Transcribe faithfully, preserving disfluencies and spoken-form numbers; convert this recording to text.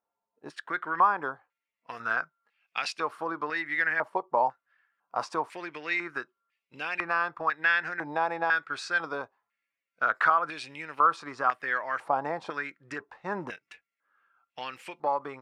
Just a quick reminder on that. I still fully believe you're going to have football. I still fully believe that ninety-nine point nine nine nine percent of the uh, colleges and universities out there are financially dependent on football being